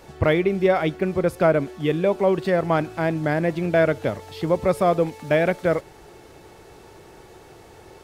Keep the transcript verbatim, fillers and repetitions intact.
pride India icon പുരസ്കാരം yellow cloud chairman and managing director ശിവപ്രസാദും director